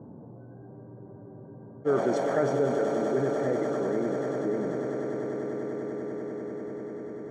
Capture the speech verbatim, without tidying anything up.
Served as president of the Winnipeg Grade